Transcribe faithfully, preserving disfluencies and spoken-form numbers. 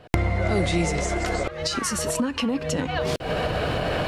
Oh, Jesus. Jesus, it's not connecting.